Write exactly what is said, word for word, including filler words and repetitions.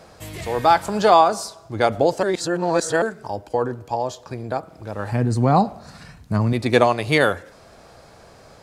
So we're back from Jaws. We got both our journalists there, all ported, polished, cleaned up. We got our head as well. Now we need to get on to here.